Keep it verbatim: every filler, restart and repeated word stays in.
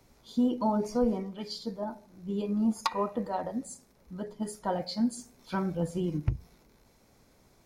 He also enriched the Viennese court gardens with his collections from Brazil.